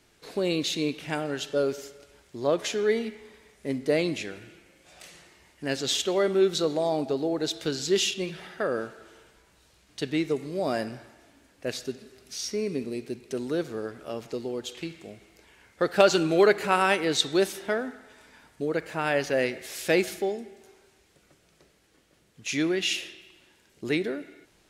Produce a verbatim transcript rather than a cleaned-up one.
queen, she encounters both luxury and danger. And as the story moves along, the Lord is positioning her to be the one that's the, seemingly the deliverer of the Lord's people. Her cousin Mordecai is with her. Mordecai is a faithful Jewish leader.